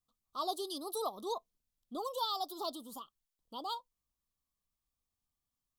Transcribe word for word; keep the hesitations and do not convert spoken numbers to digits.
阿拉就认侬做老大，侬叫阿拉做啥就做啥，哪能？